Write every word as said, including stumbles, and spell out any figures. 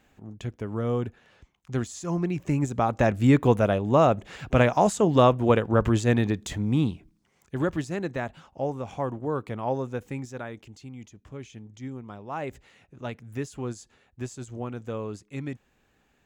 took the road. There's so many things about that vehicle that I loved, but I also loved what it represented to me. It represented that all of the hard work and all of the things that I continue to push and do in my life, like this was, this is one of those images